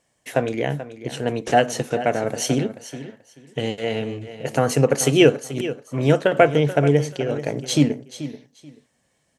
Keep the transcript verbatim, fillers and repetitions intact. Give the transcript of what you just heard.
familia, de hecho la mitad se fue para Brasil, eh, estaban siendo perseguidos. Y mi otra parte de mi familia se quedó acá en Chile.